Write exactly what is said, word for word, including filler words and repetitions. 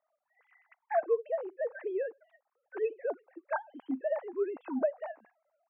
Avocat et patriote, récolte participe à la révolution, madame.